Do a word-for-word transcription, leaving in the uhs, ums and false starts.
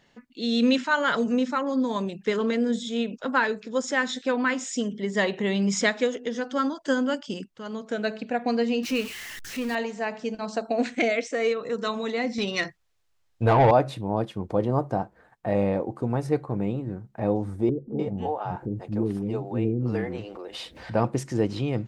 E me fala, me fala o nome, pelo menos de, vai, o que você acha que é o mais simples aí para eu iniciar, que eu, eu já estou anotando aqui. Estou anotando aqui para quando a gente finalizar aqui nossa conversa, eu, eu dar uma olhadinha. Não, ótimo, ótimo, pode anotar. É, o que eu mais recomendo é o V E O A, né, que é o V O A Learning English. Dá uma pesquisadinha